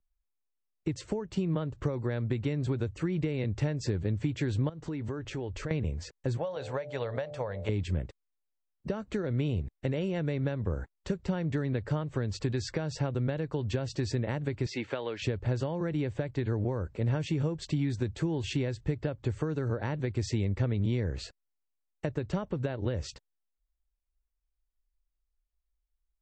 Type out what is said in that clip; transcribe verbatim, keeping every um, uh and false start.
Its fourteen-month program begins with a three-day intensive and features monthly virtual trainings, as well as regular mentor engagement. Doctor Amin, an A M A member, took time during the conference to discuss how the Medical Justice and Advocacy Fellowship has already affected her work and how she hopes to use the tools she has picked up to further her advocacy in coming years. At the top of that list,